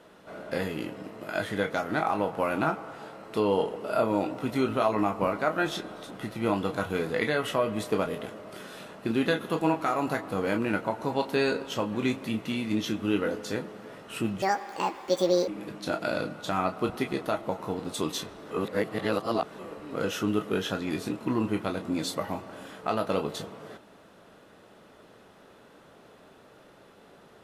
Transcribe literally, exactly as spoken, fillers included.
এই সেটার কারণে আলো পড়ে না। তো এবং পৃথিবীর উপরে আলো না পড়ার কারণে পৃথিবী অন্ধকার হয়ে যায়, এটা সবাই বুঝতে পারে এটা। কিন্তু এটার তো কোনো কারণ থাকতে হবে, এমনি না। কক্ষপথে সবগুলি তিনটি জিনিসই ঘুরে বেড়াচ্ছে, সূর্য, পৃথিবী, চাঁদ, প্রত্যেকে তার কক্ষপথে চলছে। সুন্দর করে সাজিয়ে দিয়েছেন, কুলুন ফি ফালাকিন ইয়াসবাহুন। আল্লাহ তাআলা বলছেন